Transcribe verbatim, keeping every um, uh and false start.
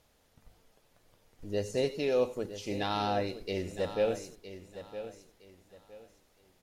The city of Chennai is the birth.